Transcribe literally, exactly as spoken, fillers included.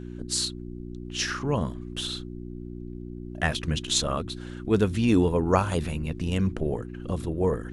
trumps?" asked Mister Suggs, with a view of arriving at the import of the word.